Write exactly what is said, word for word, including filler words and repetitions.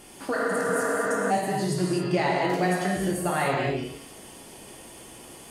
messages that we get in Western society